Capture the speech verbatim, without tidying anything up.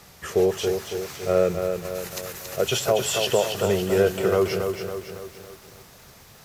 forty. Um, it just helps to stop any uh, corrosion.